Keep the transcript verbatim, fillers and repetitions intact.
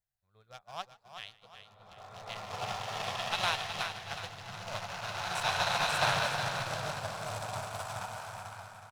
ผมรู้ว่าอ๋ออยู่ที่ไหนตรงไหนตลาดตลาดตลาด